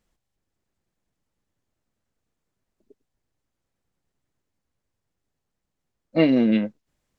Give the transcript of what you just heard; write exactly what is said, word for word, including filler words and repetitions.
うんうんうん。